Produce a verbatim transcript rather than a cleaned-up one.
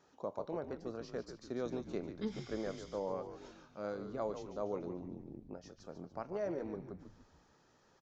а потом опять возвращается к серьезной теме. То есть, например, что э, я очень доволен, значит, своими парнями, мы